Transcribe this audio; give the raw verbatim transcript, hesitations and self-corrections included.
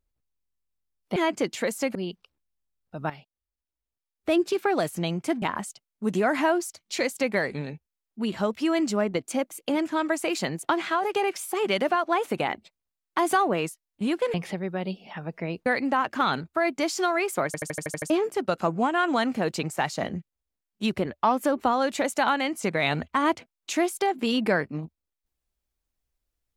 Head to Trista Week. Bye-bye. Thank you for listening to Guest with your host, Trista Gurton. We hope you enjoyed the tips and conversations on how to get excited about life again. As always, you can thanks everybody. Have a great Gurton dot com for additional resources and to book a one-on-one coaching session. You can also follow Trista on Instagram at Trista V Gurton.